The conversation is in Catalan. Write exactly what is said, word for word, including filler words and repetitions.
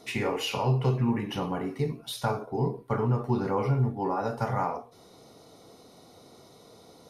Així al sol tot l'horitzó marítim està ocult per una poderosa nuvolada terral.